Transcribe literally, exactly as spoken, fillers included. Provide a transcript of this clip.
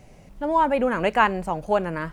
แล้วเมื่อวานไปดูหนังด้วยกันสองคนอะนะ